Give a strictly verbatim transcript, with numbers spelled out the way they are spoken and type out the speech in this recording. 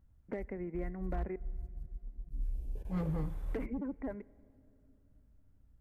de que vivía en un barrio, uh-huh. pero también